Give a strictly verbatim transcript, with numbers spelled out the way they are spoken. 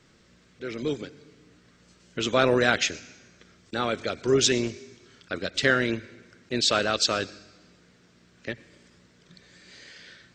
There's a movement. There's a vital reaction. Now I've got bruising, I've got tearing, inside, outside. Okay?